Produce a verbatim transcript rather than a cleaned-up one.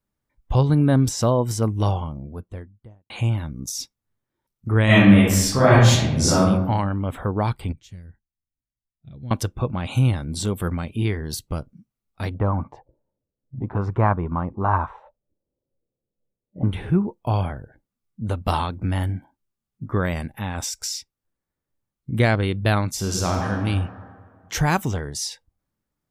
pulling themselves along with their dead hands. Gran made scratchings on the arm of her rocking chair. I want to put my hands over my ears, but I don't, because Gabby might laugh. And who are the Bogmen? Gran asks. Gabby bounces on her knee. Travelers.